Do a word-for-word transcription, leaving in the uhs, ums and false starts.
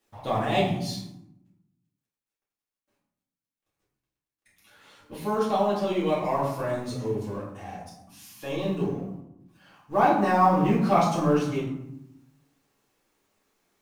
dot Aggies. But first, I want to tell you about our friends over at FanDuel. Right now, new customers get